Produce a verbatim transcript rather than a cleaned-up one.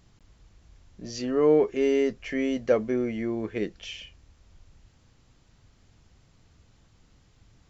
zero A three W U H